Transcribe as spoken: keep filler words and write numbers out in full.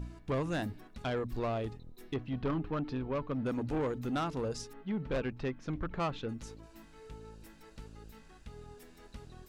Well then, I replied, if you don't want to welcome them aboard the Nautilus, you'd better take some precautions.